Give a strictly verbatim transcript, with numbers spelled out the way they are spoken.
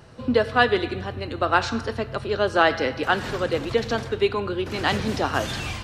Der Freiwilligen hatten den Überraschungseffekt auf ihrer Seite. Die Anführer der Widerstandsbewegung gerieten in einen Hinterhalt.